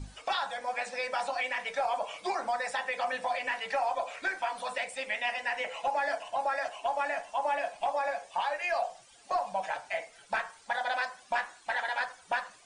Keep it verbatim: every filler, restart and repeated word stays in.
Pas de mauvaise rébation et dans des clubs. Tout le monde est sapé comme il faut et dans des clubs. Les femmes sont sexy, vénères et dans des... On va le, on va le, on va le, on va le, on va le. Allez, oh. Bombo clap, eh. Bat, bat, bat, bat, bat, bat, bat, bat, bat.